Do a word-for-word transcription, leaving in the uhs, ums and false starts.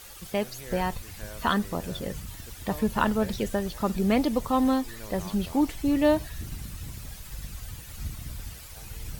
Selbstwert verantwortlich ist. Dafür verantwortlich ist, dass ich Komplimente bekomme, dass ich mich gut fühle.